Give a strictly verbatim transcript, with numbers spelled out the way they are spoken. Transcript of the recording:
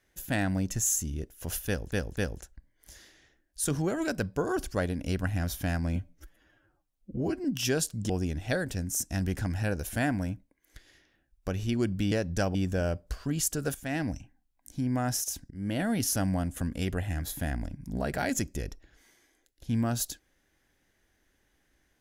family to see it fulfilled. So whoever got the birthright in Abraham's family wouldn't just get the inheritance and become head of the family, but he would be at double the priest of the family. He must marry someone from Abraham's family, like Isaac did. He must